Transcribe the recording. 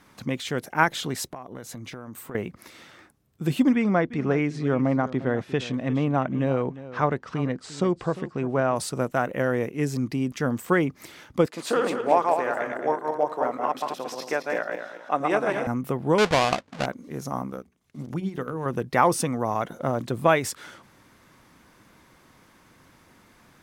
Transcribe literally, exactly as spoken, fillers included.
to make sure it's actually spotless and germ-free. The human being might be lazy or might not be very efficient and may not know how to clean it so perfectly well so that that area is indeed germ-free, but can certainly walk there and or walk around obstacles to get there. On the other hand, the robot that is on the weeder or the dowsing rod uh, device